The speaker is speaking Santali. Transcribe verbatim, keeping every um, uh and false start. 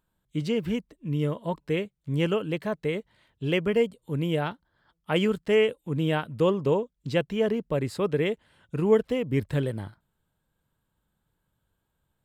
ᱤᱡᱮᱵᱷᱤᱛ ᱱᱤᱭᱟᱹ ᱚᱠᱛᱮ ᱧᱮᱞᱚᱜ ᱞᱮᱠᱟᱛᱮ ᱞᱮᱵᱲᱮᱪ ᱩᱱᱤᱭᱟᱜ ᱟᱹᱭᱩᱨᱛᱮ ᱩᱱᱤᱭᱟᱜ ᱫᱚᱞ ᱫᱚ ᱡᱟᱹᱛᱤᱭᱟᱹᱨᱤ ᱯᱚᱨᱤᱥᱚᱫᱽ ᱨᱮ ᱨᱩᱣᱟᱹᱲᱛᱮ ᱵᱤᱨᱛᱷᱟᱹ ᱞᱮᱱᱟ ᱾